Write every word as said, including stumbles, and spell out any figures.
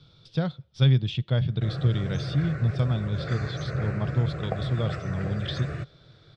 заведующий кафедрой истории России Национального исследовательского Мордовского государственного университета